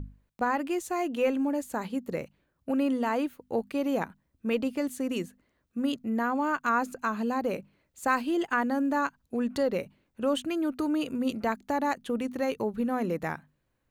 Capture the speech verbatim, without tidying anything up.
ᱵᱟᱨᱜᱮᱥᱟᱭ ᱜᱮᱞ ᱢᱚᱲᱮ ᱥᱟᱹᱦᱤᱛ ᱨᱮ, ᱩᱱᱤ ᱞᱟᱭᱤᱯᱷ ᱳᱠᱮ ᱨᱮᱭᱟᱜ ᱢᱮᱰᱤᱠᱮᱞ ᱥᱤᱨᱤᱡᱽ ᱢᱤᱫ ᱱᱟᱣᱟ ᱟᱸᱥ ᱟᱦᱞᱟ ᱨᱮ ᱥᱟᱦᱤᱞ ᱟᱱᱚᱱᱫᱚ ᱟᱜ ᱩᱞᱴᱟᱹ ᱨᱮ ᱨᱳᱥᱱᱤ ᱧᱩᱛᱩᱢᱤᱡ ᱢᱤᱫ ᱰᱟᱠᱛᱟᱨ ᱟᱜ ᱪᱩᱨᱤᱛ ᱨᱮᱭ ᱚᱵᱷᱤᱱᱚᱭ ᱞᱮᱫᱟ ᱾